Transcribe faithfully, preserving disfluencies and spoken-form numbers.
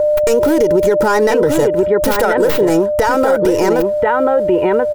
Included with your Prime membership. With your Prime to start membership. listening, download the Amazon. Download the Amazon.